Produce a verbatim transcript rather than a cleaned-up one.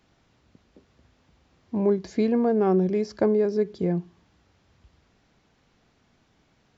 мультфильмы на английском языке